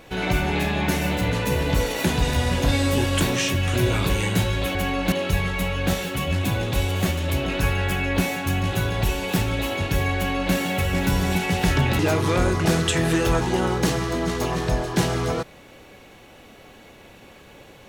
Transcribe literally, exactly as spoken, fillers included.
Ne touche plus à rien. L'aveugle, tu verras bien.